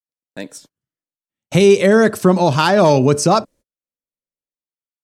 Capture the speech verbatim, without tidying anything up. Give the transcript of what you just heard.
Thanks. Hey, Eric from Ohio. What's up?